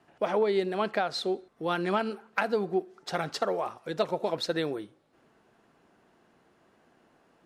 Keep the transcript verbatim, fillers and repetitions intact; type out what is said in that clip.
waxa weeye nimankaasu waa niman cadowgu jaranjar u ah oo dalka ku qabsadeen weey